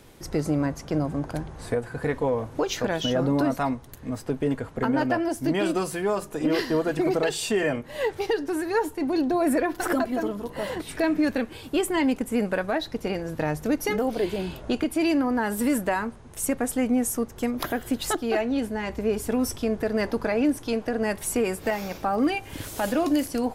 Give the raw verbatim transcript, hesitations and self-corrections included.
теперь занимается кино в эм ка? Света Хохрякова. Очень Собственно, хорошо. Я думаю, То она есть... там на ступеньках примерно. Она там на ступень... между звезд и, и вот этих вот расщелин. Между звезд и бульдозером. С компьютером в руках. С компьютером. И с нами Екатерина Барабаш. Екатерина, здравствуйте. Добрый день. Екатерина у нас звезда все последние сутки. Практически они знают весь русский интернет, украинский интернет. Все издания полны. Подробности у